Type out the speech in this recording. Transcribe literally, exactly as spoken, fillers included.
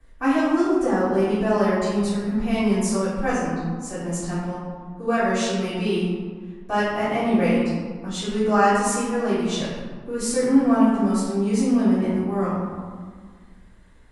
"I have little doubt Lady Bellairs deems her companion so at present," said Miss Temple, "whoever she may be. But, at any rate, I shall be glad to see her ladyship, who is certainly one of the most amusing women in the world."